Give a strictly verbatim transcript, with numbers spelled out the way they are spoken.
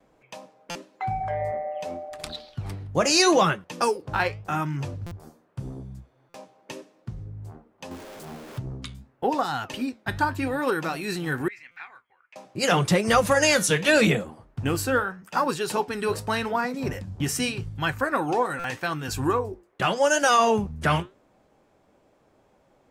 What do you want? Oh, I, um... Hola, Pete. I talked to you earlier about using your Virizion power cord. You don't take no for an answer, do you? No, sir. I was just hoping to explain why I need it. You see, my friend Aurora and I found this ro- Don't want to know. Don't...